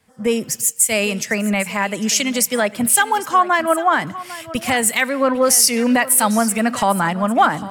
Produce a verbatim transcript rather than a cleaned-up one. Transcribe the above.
They say in training I've had that you shouldn't just be like, can someone call nine one one? Because everyone will assume that someone's going to call nine one one.